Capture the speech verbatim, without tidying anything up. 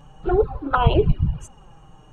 Don't mind.